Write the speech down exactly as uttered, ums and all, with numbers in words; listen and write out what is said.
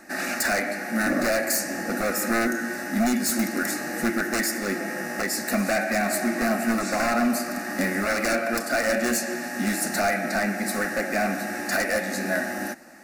tight rear decks that go through, you need the sweepers. Sweepers basically, basically come back down, sweep down through the bottoms, and if you really got real tight edges, you use the tight, and tight gets right back down, tight edges in there.